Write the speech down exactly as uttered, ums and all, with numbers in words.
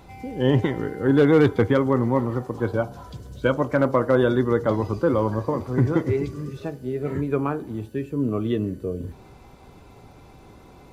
Eh, hoy le doy especial buen humor, no sé por qué sea. Sea porque han aparcado ya el libro de Calvo Sotelo, a lo mejor. Pues yo he de confesar que he dormido mal y estoy somnoliento hoy.